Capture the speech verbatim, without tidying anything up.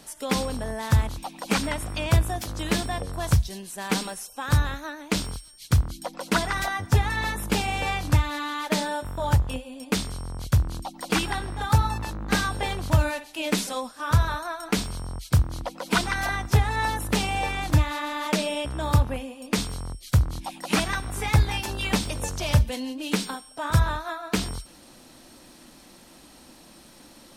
Let's go in the line, and there's answers to the questions I must find. But I just cannot afford it, even though I've been working so hard. And I just cannot ignore it, and I'm telling you it's tearing me apart.